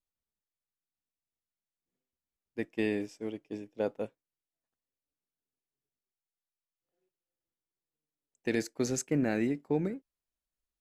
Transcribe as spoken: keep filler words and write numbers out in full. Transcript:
¿De qué, sobre qué se trata? Tres cosas que nadie come.